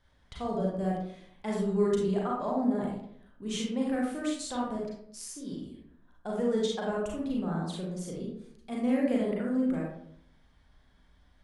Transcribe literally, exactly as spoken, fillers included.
Talbot that, as we were to be up all night, we should make our first stop at C, a village about twenty miles from the city, and there get an early breakfast.